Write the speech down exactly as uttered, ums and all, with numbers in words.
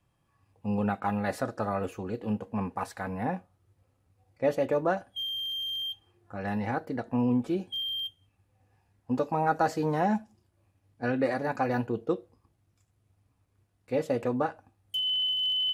Menggunakan laser terlalu sulit untuk mempaskannya. Oke, saya coba. Kalian lihat tidak mengunci. Untuk mengatasinya, L D R nya kalian tutup. Oke, saya coba.